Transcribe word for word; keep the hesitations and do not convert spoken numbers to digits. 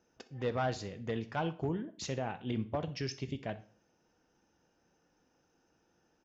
de base del càlcul serà l'import justificat.